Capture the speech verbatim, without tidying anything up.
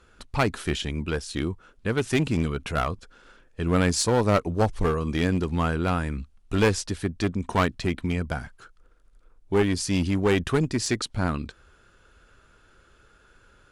pike fishing, bless you, never thinking of a trout, and when I saw that whopper on the end of my line, blessed if it didn't quite take me aback. Well, you see, he weighed twenty-six pound.